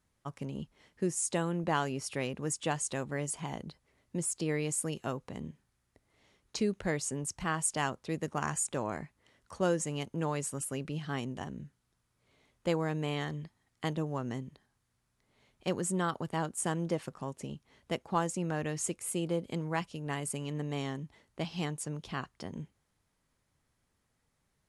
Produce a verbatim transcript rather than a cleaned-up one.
balcony, whose stone balustrade was just over his head, mysteriously open. Two persons passed out through the glass door, closing it noiselessly behind them. They were a man and a woman. It was not without some difficulty that Quasimodo succeeded in recognizing in the man the handsome captain.